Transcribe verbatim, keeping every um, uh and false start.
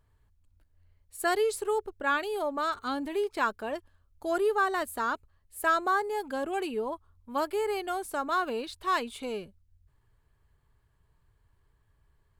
સરિસૃપ પ્રાણીઓમાં આંધળી ચાકળ, કોરીવાલા સાપ, સામાન્ય ગરોળીઓ વગેરેનો સમાવેશ થાય છે.